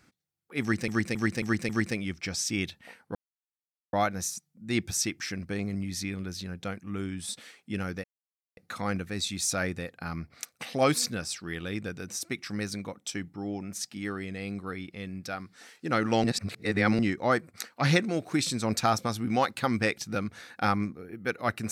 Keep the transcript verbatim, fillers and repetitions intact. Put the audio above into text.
everything, everything, everything, everything, everything you've just said, right? And it's their perception, being in New Zealanders, you know, don't lose, you know, that kind of, as you say, that um, closeness, really, that the spectrum hasn't got too broad and scary and angry and, um, you know, long. I, I had more questions on Taskmaster. We might come back to them, um, but I can